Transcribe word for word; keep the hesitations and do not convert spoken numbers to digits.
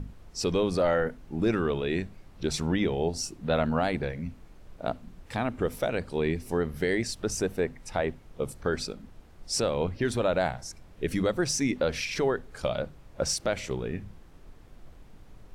So those are literally just reels that I'm writing uh, kind of prophetically for a very specific type of person. So here's what I'd ask. If you ever see a shortcut, especially,